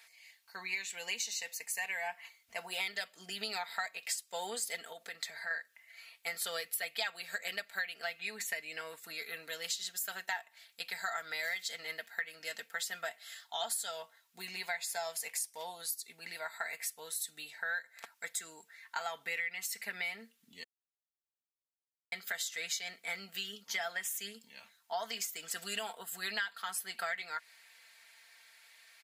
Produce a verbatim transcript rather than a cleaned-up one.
careers, relationships, et cetera, that we end up leaving our heart exposed and open to hurt. And so it's like, yeah, we hurt, end up hurting, like you said, you know, if we're in relationships and stuff like that, it can hurt our marriage and end up hurting the other person. But also, we leave ourselves exposed, we leave our heart exposed to be hurt or to allow bitterness to come in. Yeah. And frustration, envy, jealousy, yeah. all these things. If we don't, if we're not constantly guarding our